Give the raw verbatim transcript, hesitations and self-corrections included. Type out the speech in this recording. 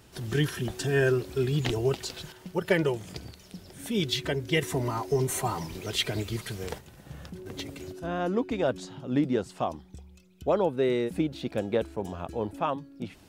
to briefly tell Lydia what what kind of feed she can get from her own farm that she can give to the, the chickens. Uh, looking at Lydia's farm, one of the feeds she can get from her own farm is